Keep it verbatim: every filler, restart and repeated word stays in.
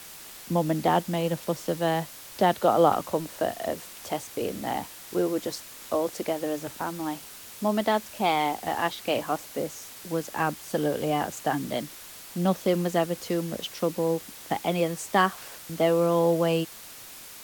mum and dad made a fuss of her. Dad got a lot of comfort of Tess being there. We were just all together as a family. Mum and Dad's care at Ashgate Hospice was absolutely outstanding. Nothing was ever too much trouble for any of the staff. They were always